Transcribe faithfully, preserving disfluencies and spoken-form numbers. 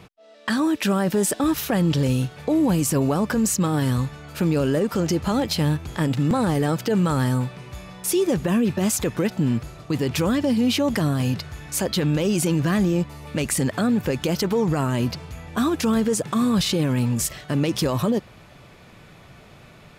Our drivers are friendly, always a welcome smile, from your local departure and mile after mile. See the very best of Britain with a driver who's your guide. Such amazing value makes an unforgettable ride. Our drivers are Shearings and make your holiday